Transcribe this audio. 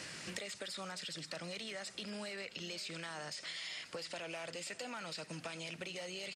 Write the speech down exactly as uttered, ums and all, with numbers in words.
Tres personas resultaron heridas y nueve lesionadas. Pues para hablar de este tema nos acompaña el brigadier